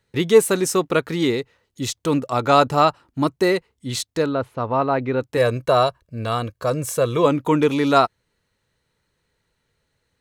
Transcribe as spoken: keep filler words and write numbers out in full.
ತೆರಿಗೆ ಸಲ್ಲಿಸೋ ಪ್ರಕ್ರಿಯೆ ಇಷ್ಟೊಂದ್ ಅಗಾಧ ಮತ್ತೆ ಇಷ್ಟೆಲ್ಲ ಸವಾಲಾಗಿರತ್ತೆ ಅಂತ ನಾನ್ ಕನ್ಸಲ್ಲೂ ಅನ್ಕೊಂಡಿರ್ಲಿಲ್ಲ.